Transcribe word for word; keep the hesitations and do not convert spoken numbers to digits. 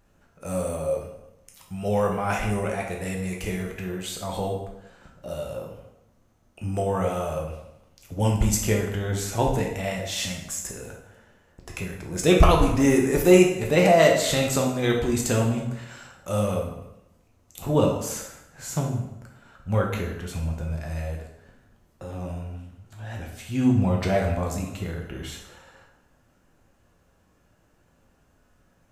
uh, more My Hero Academia characters, I hope. Uh, more uh, One Piece characters. I hope they add Shanks to the character list. They probably did. If they if they had Shanks on there, please tell me. Uh, who else? Some more characters I want them to add. Um, I had a few more Dragon Ball Z characters.